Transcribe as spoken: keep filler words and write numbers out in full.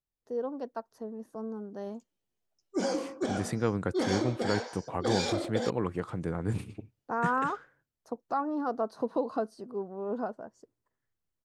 그런 게 딱 재밌었는데. 근데 생각해보니까 드래곤 플라이트도 과금 엄청 심했던 걸로 기억하는데 나는. 나 적당히 하다 접어가지고 몰라 사실.